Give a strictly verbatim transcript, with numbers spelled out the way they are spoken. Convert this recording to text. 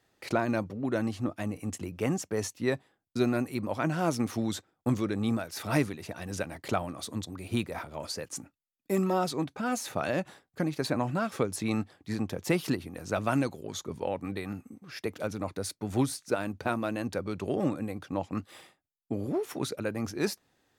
kleiner Bruder nicht nur eine Intelligenzbestie, sondern eben auch ein Hasenfuß und würde niemals freiwillig eine seiner Klauen aus unserem Gehege heraussetzen. In Mars und Pars Fall kann ich das ja noch nachvollziehen. Die sind tatsächlich in der Savanne groß geworden. Denen steckt also noch das Bewusstsein permanenter Bedrohung in den Knochen. Rufus allerdings ist,